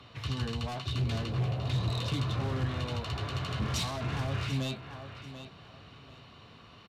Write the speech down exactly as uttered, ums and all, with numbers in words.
for watching our tutorial on how to make